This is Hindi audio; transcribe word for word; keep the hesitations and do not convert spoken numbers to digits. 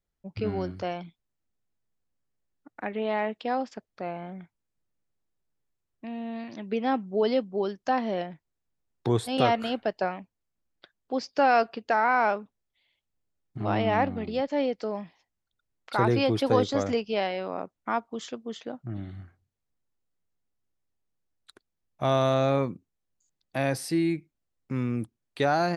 वो क्यों हम्म। बोलता है? अरे यार क्या हो सकता है? हम्म, बिना बोले बोलता है। नहीं यार, पुस्तक। नहीं पता। पुस्तक, किताब। वाह यार, हम्म। बढ़िया था ये तो। चलिए काफी एक अच्छे पूछता है एक क्वेश्चंस और। लेके आए हो आप। हाँ, पूछ लो पूछ लो। हम्म। आ, ऐसी हम्म, क्या